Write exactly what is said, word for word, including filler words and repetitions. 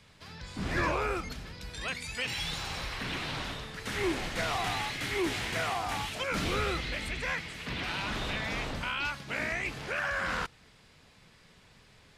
Let's finish. This is it!